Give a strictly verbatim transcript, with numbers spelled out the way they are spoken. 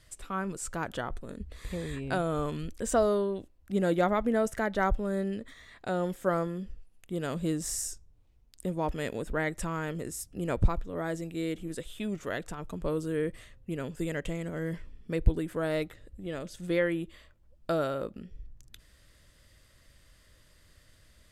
time with Scott Joplin. Period. Um, so, you know, y'all probably know Scott Joplin um, from, you know, his involvement with ragtime, his, you know, popularizing it. He was a huge ragtime composer, you know, The Entertainer, Maple Leaf Rag, you know, it's very, um,